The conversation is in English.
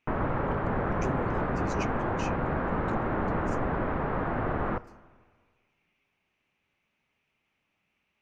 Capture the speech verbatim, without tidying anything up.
Junior Counties Championship twenty twenty-four.